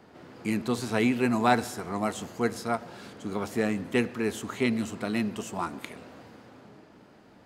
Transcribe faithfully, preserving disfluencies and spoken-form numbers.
Y entonces ahí renovarse, renovar su fuerza, su capacidad de intérprete, su genio, su talento, su ángel.